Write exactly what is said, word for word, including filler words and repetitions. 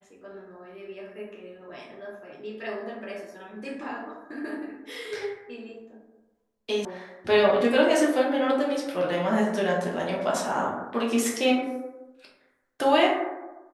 Así cuando me voy de viaje que digo, bueno, no fue, ni pregunto el precio, solamente pago y listo. Pero yo creo que ese fue el menor de mis problemas durante el año pasado, porque es que tuve